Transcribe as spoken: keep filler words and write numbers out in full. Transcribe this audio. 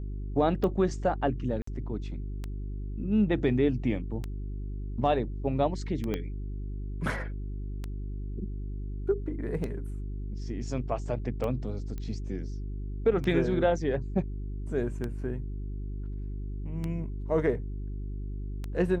¿Cuánto cuesta alquilar este coche? Mm, depende del tiempo. Vale, pongamos que llueve. Estupidez. Sí, son bastante tontos estos chistes. Pero tienen su Sí, gracia. sí, sí, sí. Mm, ok. Este